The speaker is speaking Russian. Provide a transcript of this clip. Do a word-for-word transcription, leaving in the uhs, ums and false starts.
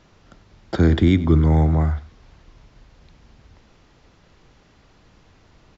три гнома